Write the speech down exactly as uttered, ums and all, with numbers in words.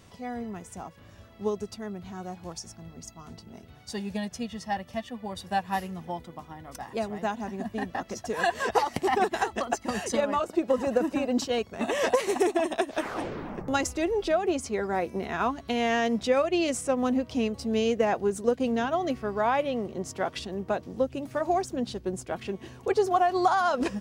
carrying myself will determine how that horse is going to respond to me. So you're going to teach us how to catch a horse without hiding the halter behind our backs, Yeah, right? Without having a feed bucket too. Okay, let's go to Yeah, it. Most people do the feed and shake thing. My student Jody's here right now, and Jody is someone who came to me that was looking not only for riding instruction, but looking for horsemanship instruction, which is what I love.